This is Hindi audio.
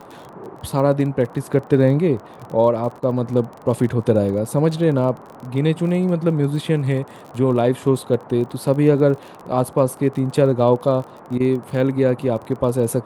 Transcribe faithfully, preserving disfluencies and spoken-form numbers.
सारा दिन प्रैक्टिस करते रहेंगे और आपका मतलब प्रॉफिट होते रहेगा। समझ रहे हैं ना आप? गिने चुने ही मतलब म्यूजिशियन है जो लाइव शोज़ करते, तो सभी अगर आसपास के तीन चार गांव का ये फैल गया कि आपके पास ऐसा